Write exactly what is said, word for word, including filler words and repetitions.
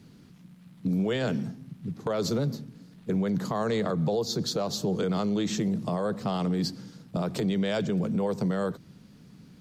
When the President and Win Carney are both successful in unleashing our economies, uh, can you imagine what North America